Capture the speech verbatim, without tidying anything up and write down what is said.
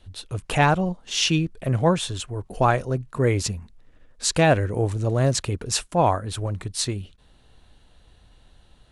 of cattle, sheep, and horses were quietly grazing, scattered over the landscape as far as one could see.